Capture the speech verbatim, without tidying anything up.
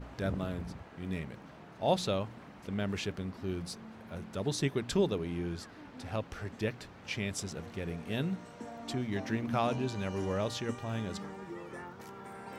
deadlines, you name it. Also, the membership includes a double secret tool that we use to help predict chances of getting in to your dream colleges and everywhere else you're applying, as